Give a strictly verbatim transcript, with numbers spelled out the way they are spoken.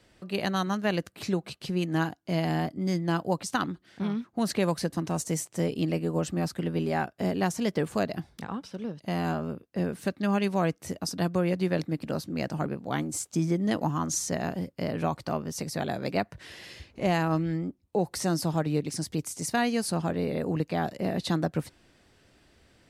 En annan väldigt klok kvinna, eh, Nina Åkerstam. Mm. Hon skrev också ett fantastiskt inlägg igår som jag skulle vilja eh, läsa lite ur. Får jag det? Ja, absolut. Eh, för att nu har det ju varit, alltså det här började ju väldigt mycket då med Harvey Weinstein och hans eh, rakt av sexuella övergrepp. Eh, och sen så har det ju liksom spritts till Sverige och så har det olika eh, kända profiler